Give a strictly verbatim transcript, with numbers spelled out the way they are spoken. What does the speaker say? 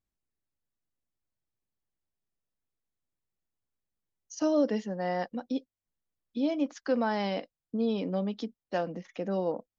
そうですね。ま、い、家に着く前に飲み切っちゃうんですけど、